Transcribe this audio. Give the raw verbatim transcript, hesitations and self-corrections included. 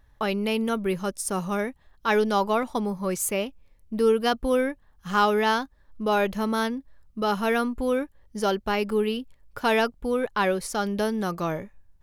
অন্যান্য বৃহৎ চহৰ আৰু নগৰসমূহ হৈছে দুৰ্গাপুৰ, হাওৰা, বৰ্ধমান, বহৰমপুৰ, জলপাইগুৰি, খড়গপুৰ আৰু চন্দননগৰ।